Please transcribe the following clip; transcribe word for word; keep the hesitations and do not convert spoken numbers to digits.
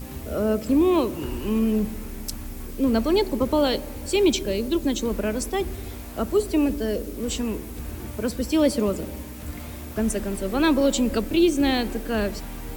К нему, ну, на планетку попала семечко и вдруг начало прорастать. Опустим это, в общем, распустилась роза, в конце концов. Она была очень капризная, такая...